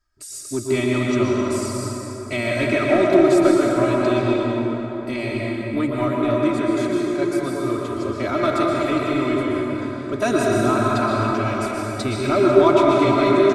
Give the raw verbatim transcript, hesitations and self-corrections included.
with Daniel Jones. And again, all due respect to Brian Dable and Wink Martindale, these are two excellent coaches. Okay, I'm not taking anything away from them, but that is not a talented Giants team. And I was watching the game. I